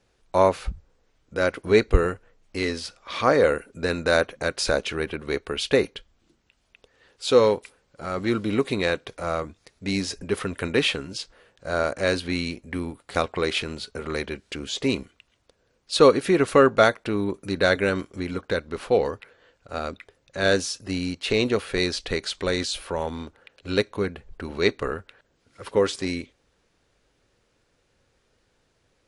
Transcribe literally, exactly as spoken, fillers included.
of that vapor is higher than that at saturated vapor state. So uh, we will be looking at uh, these different conditions uh, as we do calculations related to steam. So if you refer back to the diagram we looked at before, uh, as the change of phase takes place from liquid to vapor, of course the